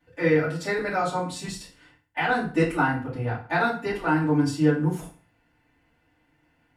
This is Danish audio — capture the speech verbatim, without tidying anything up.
øh, og det talte med dig også om sidst, er der en deadline på det her? Er der en deadline, hvor man siger, nu